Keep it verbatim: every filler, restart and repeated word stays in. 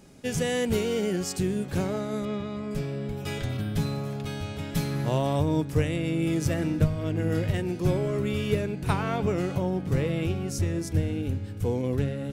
And is to come. All praise and honor and glory and power, oh praise his name forever.